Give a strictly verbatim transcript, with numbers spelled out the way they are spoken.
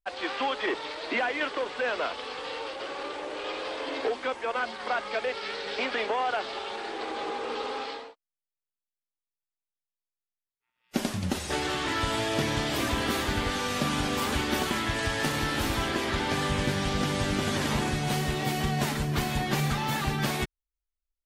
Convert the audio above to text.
Atitude e Ayrton Senna. O campeonato praticamente indo embora.